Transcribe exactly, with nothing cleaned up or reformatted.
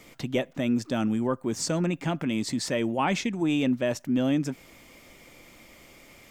to get things done. We work with so many companies who say, why should we invest millions of